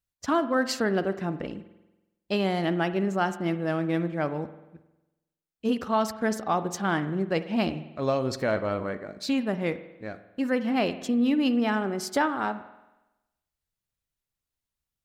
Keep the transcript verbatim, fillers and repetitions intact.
Todd works for another company, and I'm not getting his last name because I don't want to get him in trouble. He calls Chris all the time, and he's like, hey. I love this guy, by the way, guys. She's a hoot. Yeah. He's like, hey, can you meet me out on this job?